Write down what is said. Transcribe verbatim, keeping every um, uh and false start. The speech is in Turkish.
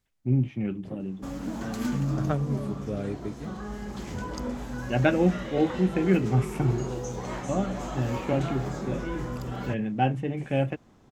Bunu düşünüyordum sadece. Hangi ufuk daha iyi peki? Ya ben o ufku seviyordum aslında. Ama yani şu anki ufuk da iyi. Yani ben senin kıyafet